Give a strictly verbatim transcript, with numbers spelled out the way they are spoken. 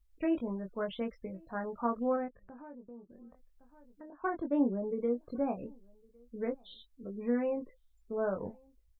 Drayton, before Shakespeare's time, called Warwick the heart of England. And the heart of England it is today, rich, luxuriant, slow,